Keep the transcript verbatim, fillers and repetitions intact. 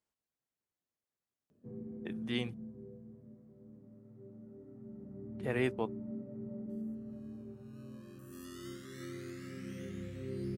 اديني. يا ريت والله.